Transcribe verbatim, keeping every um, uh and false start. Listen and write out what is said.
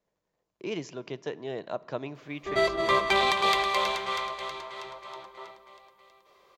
It is located near an upcoming free trade zone.